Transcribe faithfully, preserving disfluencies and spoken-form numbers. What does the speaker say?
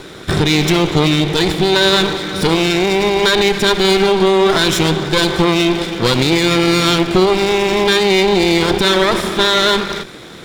يخرجكم طفلا ثم لتبلغوا أشدكم ومنكم من يتوفى